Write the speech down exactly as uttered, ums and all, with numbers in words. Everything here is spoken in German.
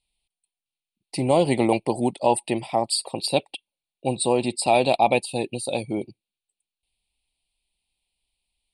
Die Neuregelung beruht auf dem Hartz-Konzept und soll die Zahl der Arbeitsverhältnisse erhöhen.